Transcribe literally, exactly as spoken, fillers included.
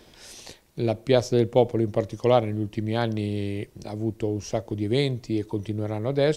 La Piazza del Popolo in particolare negli ultimi anni ha avuto un sacco di eventi e continueranno adesso.